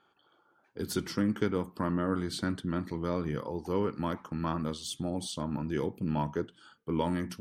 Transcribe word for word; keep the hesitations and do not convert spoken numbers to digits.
It's a trinket of primarily sentimental value, although it might command as a small sum on the open market belonging to